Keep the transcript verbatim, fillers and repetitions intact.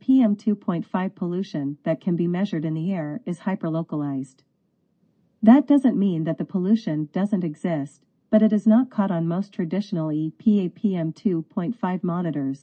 P M two point five pollution that can be measured in the air is hyperlocalized. That doesn't mean that the pollution doesn't exist, but it is not caught on most traditional E P A P M two point five monitors,